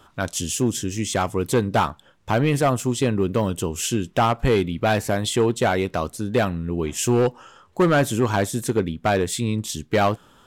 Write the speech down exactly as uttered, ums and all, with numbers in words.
那指数持续小幅的震荡，盘面上出现轮动的走势，搭配礼拜三休假也导致量能的萎缩。柜买指数还是这个礼拜的信心指标，